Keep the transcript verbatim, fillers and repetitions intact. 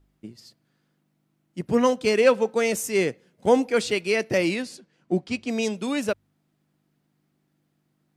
isso. E por não querer, eu vou conhecer como que eu cheguei até isso, o que que me induz a